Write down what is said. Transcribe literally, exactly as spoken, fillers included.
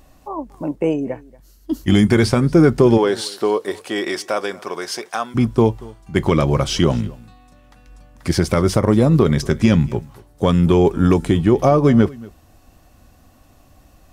Oh, mentira. Y lo interesante de todo esto es que está dentro de ese ámbito de colaboración que se está desarrollando en este tiempo. Cuando lo que yo hago y me